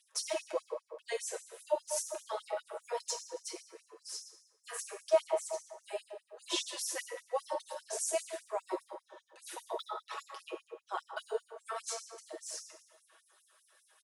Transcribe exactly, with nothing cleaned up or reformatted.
take up a place of false supply of writing materials. As your guest may wish to send word for a safe arrival before unpacking her own writing desk.